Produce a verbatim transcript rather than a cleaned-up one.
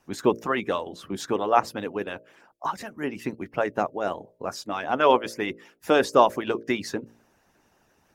We scored three goals. We've scored a last-minute winner. I don't really think we played that well last night. I know, obviously, first half we looked decent.